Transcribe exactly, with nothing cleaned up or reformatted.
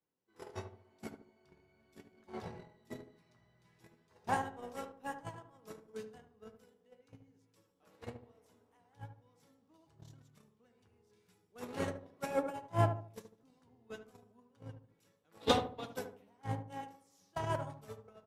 Pamela, Pamela, remember the days when it was apples and books and school plays, when little Brer Rabbit was pooh in the wood, and Fluff was the cat that sat on the rug.